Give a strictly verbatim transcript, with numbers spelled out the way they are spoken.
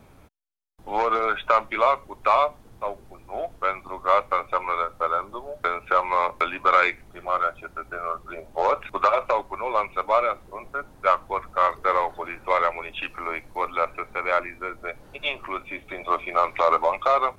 vor ștampila cu da sau cu nu, pentru că asta înseamnă referendumul, înseamnă libera exprimare a cetățenilor prin vot. Cu da sau cu nu, la întrebarea sunteți de acord ca artera ocolitoare a municipiului Codlea să se realizeze inclusiv printr-o finanțare bancară?